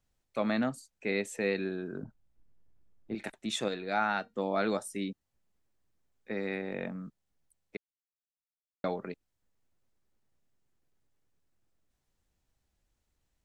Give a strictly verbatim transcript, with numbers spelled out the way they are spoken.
o menos, que es el, el Castillo del Gato, algo así. Eh, Aburrido.